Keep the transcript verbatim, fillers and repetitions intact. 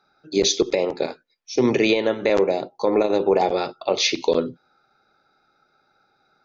I estopenca, somrient en veure com la devorava el xicon.